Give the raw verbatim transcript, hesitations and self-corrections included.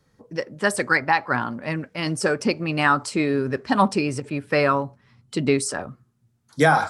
th- that's a great background. And, and so take me now to the penalties if you fail to do so. Yeah.